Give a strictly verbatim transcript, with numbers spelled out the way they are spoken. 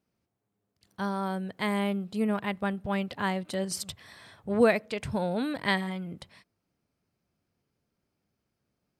Um, and, you know, at one point I've just worked at home and